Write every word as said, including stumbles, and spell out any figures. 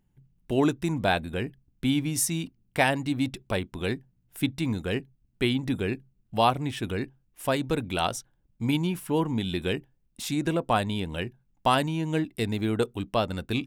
polythene ബാഗുകൾ, PVC conduit പൈപ്പുകൾ, ഫിറ്റിംഗുകൾ, പെയിന്റുകൾ, വാർണിഷുകൾ, fibre glass, mini floor മില്ലുകൾ, ശീതളപാനീയങ്ങൾ, പാനീയങ്ങൾ എന്നിവയുടെ ഉൽപ്പാദനത്തിൽ